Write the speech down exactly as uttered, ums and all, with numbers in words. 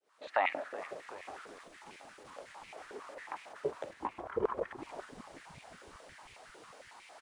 Stand.